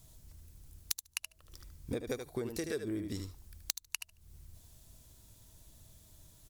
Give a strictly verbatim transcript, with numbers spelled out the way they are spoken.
Mepɛ konte da bere bi.